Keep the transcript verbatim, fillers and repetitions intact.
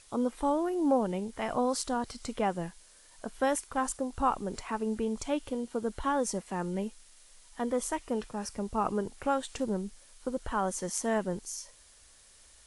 On the following morning they all started together, a first-class compartment having been taken for the Palliser family, and a second-class compartment close to them for the Palliser servants.